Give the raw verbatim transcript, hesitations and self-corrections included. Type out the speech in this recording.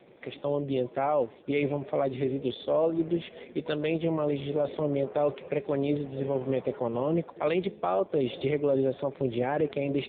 questão ambiental, e aí vamos falar de resíduos sólidos e também de uma legislação ambiental que preconize o desenvolvimento econômico, além de pautas de regularização fundiária que ainda